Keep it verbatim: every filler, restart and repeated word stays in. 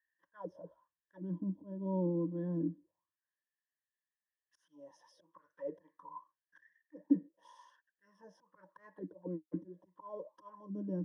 Cállate, que no es un juego real. Sí, ese es súper tétrico. Ese es súper tétrico porque el tipo, todo el mundo le